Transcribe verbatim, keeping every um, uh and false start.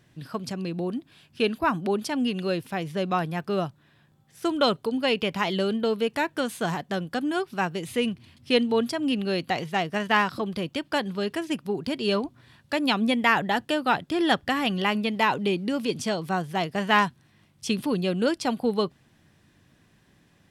không trăm mười bốn, khiến khoảng bốn trăm nghìn người phải rời bỏ nhà cửa. Xung đột cũng gây thiệt hại lớn đối với các cơ sở hạ tầng cấp nước và vệ sinh, khiến bốn trăm nghìn người tại dải Gaza không thể tiếp cận với các dịch vụ thiết yếu. Các nhóm nhân đạo đã kêu gọi thiết lập các hành lang nhân đạo để đưa viện trợ vào dải Gaza. Chính phủ nhiều nước trong khu vực